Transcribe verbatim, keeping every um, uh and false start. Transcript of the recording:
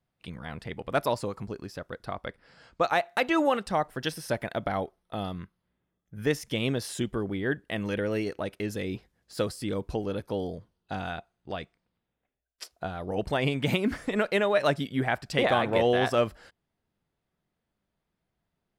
roundtable, but that's also a completely separate topic. But I, I do want to talk for just a second about um this game is super weird, and literally it like is a socio-political uh like uh role-playing game in a, in a way. Like you, you have to take yeah, on roles that. of